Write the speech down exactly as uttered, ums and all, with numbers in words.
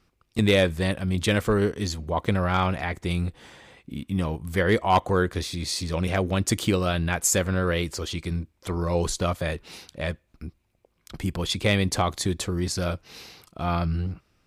in the event. I mean, Jennifer is walking around acting, you know, very awkward because she's she's only had one tequila and not seven or eight, so she can throw stuff at at people. She came and talked to Teresa um,